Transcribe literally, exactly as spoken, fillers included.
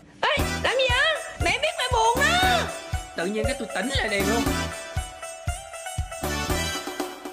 Ê, làm gì á? Mẹ biết mẹ buồn đó. Tự nhiên cái tôi tỉnh lại liền luôn.